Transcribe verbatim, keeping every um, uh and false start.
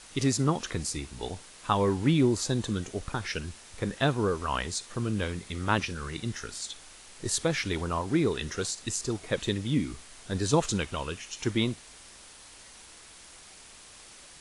It is not conceivable how a real sentiment or passion can ever arise from a known imaginary interest, especially when our real interest is still kept in view, and is often acknowledged to be in